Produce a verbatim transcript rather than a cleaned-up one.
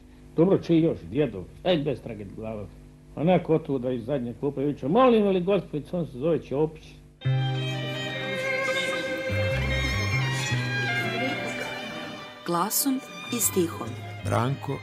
Dobro, čiji još, djedov, aj bez trage glava. Onako otuda iz zadnje klupe viče, molim li gospodić, on se zove Ćopić. Glasom i stihom Branko